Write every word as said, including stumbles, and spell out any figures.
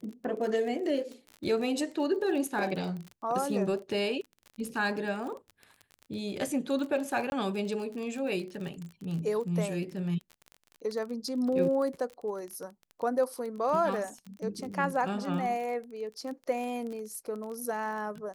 para poder vender. E eu vendi tudo pelo Instagram. Assim, Olha, botei Instagram e, assim, tudo pelo Instagram não. Eu vendi muito no Enjoei também. Minto, eu no Enjoei tenho. também. Eu já vendi Eu, muita coisa. Quando eu fui embora, nossa, eu tinha casaco de aham. neve, eu tinha tênis que eu não usava.